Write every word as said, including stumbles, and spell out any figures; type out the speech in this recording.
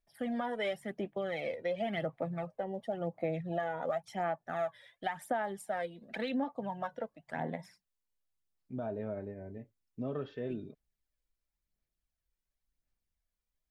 soy más de ese tipo de, de género, pues me gusta mucho lo que es la bachata, la salsa y ritmos como más tropicales. Vale, vale, vale. No, Rochelle,